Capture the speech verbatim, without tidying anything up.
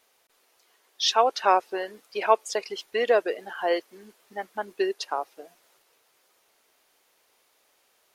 Schautafeln, die hauptsächlich Bilder beinhalten, nennt man Bildtafeln.